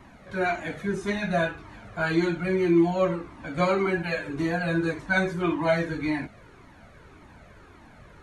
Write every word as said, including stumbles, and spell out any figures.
Uh, if you say that uh, you will bring in more government uh, there and the expense will rise again.